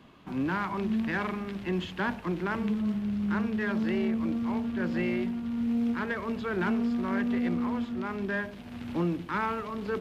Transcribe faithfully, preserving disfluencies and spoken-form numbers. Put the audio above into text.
Nah und fern, in Stadt und Land, an der See und auf der See, alle unsere Landsleute im Auslande und all unsere